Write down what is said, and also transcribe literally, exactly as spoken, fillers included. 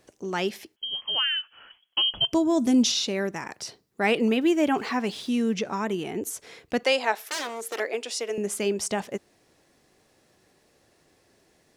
life, people will then share that, right? And maybe they don't have a huge audience, but they have friends that are interested in the same stuff.